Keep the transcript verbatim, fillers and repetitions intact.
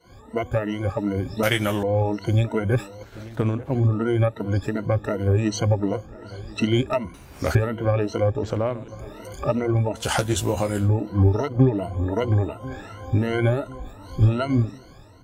bàkkaar yi nga xam ne bari na lool te ñu ngi koy def te noonu amul lu ñuy nattable ci ne bàkkaar yooyu sabab la ci liy am ndax yonente bi alayhi salaatu wasalaam am na lu mu wax ci xadis boo xam ne lu lu raglu la lu raglu la nee na lam